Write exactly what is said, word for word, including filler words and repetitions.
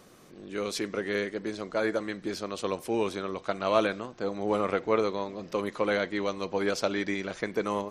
Yo siempre que, que pienso en Cádiz también pienso no solo en fútbol, sino en los carnavales, ¿no? Tengo muy buenos recuerdos con, con todos mis colegas aquí cuando podía salir y la gente no,